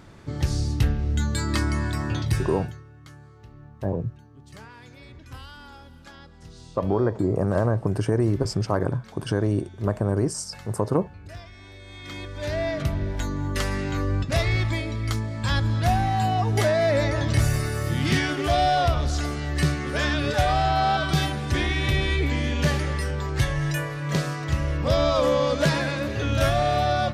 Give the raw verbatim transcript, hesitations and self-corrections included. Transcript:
Siguro. أيوة. طب بقول لك ايه، انا انا كنت شاري بس مش عجله، كنت شاري مكنه ريس من فتره.